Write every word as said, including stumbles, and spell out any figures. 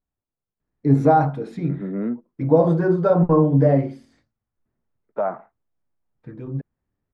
Exato, assim, Uhum. igual os dedos da mão, dez, Tá. entendeu?